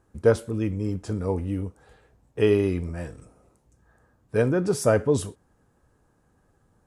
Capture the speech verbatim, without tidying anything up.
desperately need to know you. Amen. Then the disciples